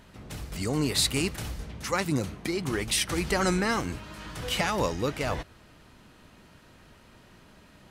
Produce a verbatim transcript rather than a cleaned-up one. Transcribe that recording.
The only escape? Driving a big rig straight down a mountain. Kawa, look out.